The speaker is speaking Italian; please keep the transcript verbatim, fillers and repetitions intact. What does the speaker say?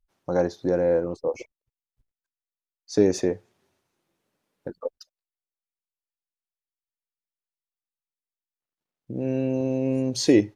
magari studiare, non lo so. Sì, sì, esatto. Mhmm, sì.